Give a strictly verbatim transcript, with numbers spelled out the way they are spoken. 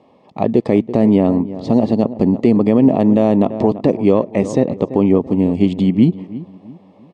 ada kaitan yang sangat-sangat penting. Bagaimana anda nak protect your asset ataupun your punya H D B